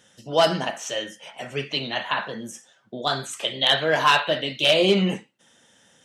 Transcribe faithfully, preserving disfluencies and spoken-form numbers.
One that says everything that happens once can never happen again.